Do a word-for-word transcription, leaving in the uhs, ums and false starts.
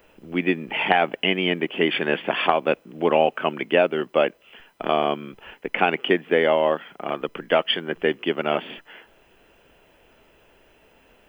we didn't have any indication as to how that would all come together, but um, the kind of kids they are, uh, the production that they've given us,